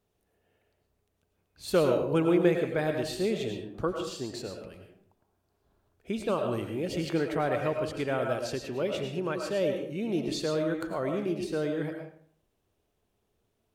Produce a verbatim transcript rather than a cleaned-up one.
So when we make a bad decision purchasing something, he's not leaving us. He's going to try to help us get out of that situation. He might say, you need to sell your car. You need to sell your house.